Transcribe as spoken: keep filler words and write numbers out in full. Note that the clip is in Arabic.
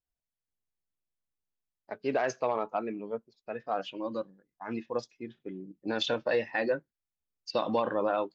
اكيد عايز طبعا اتعلم لغات مختلفه علشان اقدر يبقى عندي فرص كتير في ال- ان انا اشتغل في اي حاجه، سواء بره بقى